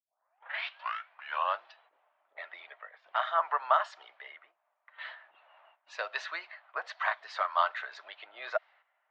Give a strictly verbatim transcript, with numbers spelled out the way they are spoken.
Beyond? And the universe. Aham Brahmasmi, baby. So this week, let's practice our mantras, and we can use